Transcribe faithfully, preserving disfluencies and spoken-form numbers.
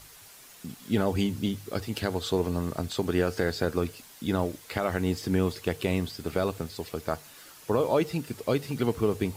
you know, he, he I think Kev O'Sullivan and, and somebody else there said, like, you know, Kelleher needs to move to get games to develop and stuff like that. But I, I think I think Liverpool have been